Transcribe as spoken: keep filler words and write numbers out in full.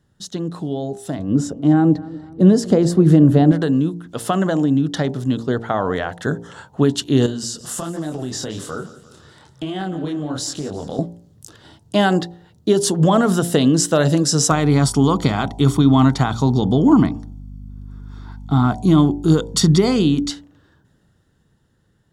interesting, cool things. And in this case, we've invented a new, a fundamentally new type of nuclear power reactor, which is fundamentally safer and way more scalable. And it's one of the things that I think society has to look at if we want to tackle global warming. Uh, you know, uh, to date,